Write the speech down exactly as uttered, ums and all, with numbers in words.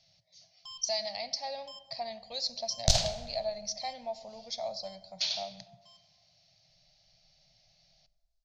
Seine Einteilung kann in Größenklassen erfolgen, die allerdings keine morphologische Aussagekraft haben.